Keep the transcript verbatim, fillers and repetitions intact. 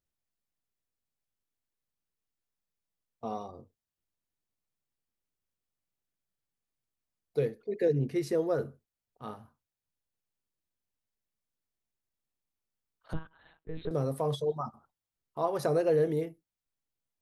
啊，对，这个你可以先问啊，先把它放松嘛。好，我想那个人名。